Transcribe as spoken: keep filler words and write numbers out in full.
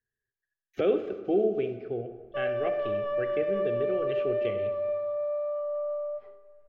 Both Bullwinkle and Rocky were given the middle initial J.